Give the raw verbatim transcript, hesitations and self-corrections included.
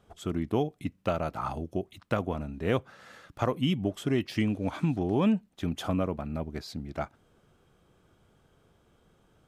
목소리도 잇따라 나오고 있다고 하는데요. 바로 이 목소리의 주인공 한 분 지금 전화로 만나보겠습니다.